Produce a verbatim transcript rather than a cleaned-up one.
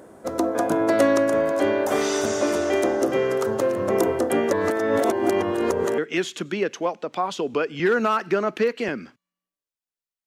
There is to be a twelfth apostle, but you're not going to pick him.